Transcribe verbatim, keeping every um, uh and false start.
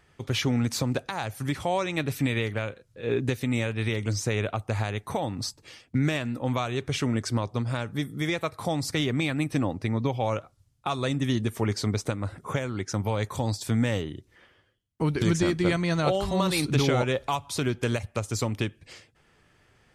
och personligt som det är. För vi har inga definierade regler, eh, definierade regler som säger att det här är konst. Men om varje person liksom har de här... Vi, vi vet att konst ska ge mening till någonting, och då har alla individer får liksom bestämma själv liksom, vad är konst för mig. Och det, det är det jag menar att om konst man inte då... kör det absolut det lättaste som typ